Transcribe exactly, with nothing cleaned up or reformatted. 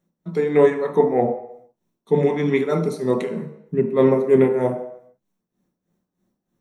y no iba como, como un inmigrante, sino que mi plan más bien era